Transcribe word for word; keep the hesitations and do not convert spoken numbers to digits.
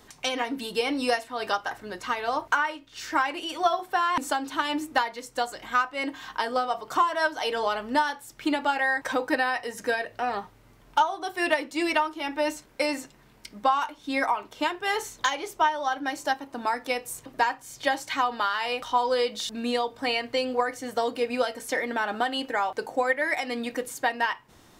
and I'm vegan. You guys probably got that from the title. I try to eat low fat, and sometimes that just doesn't happen. I love avocados, I eat a lot of nuts, peanut butter, coconut is good. Ugh. All of the food I do eat on campus is bought here on campus. I just buy a lot of my stuff at the markets. That's just how my college meal plan thing works, is they'll give you like a certain amount of money throughout the quarter, and then you could spend that